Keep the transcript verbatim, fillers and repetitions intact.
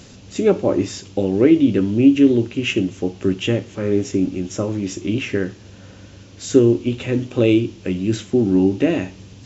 Singapore is already the major location for project financing in Southeast Asia, so it can play a useful role there.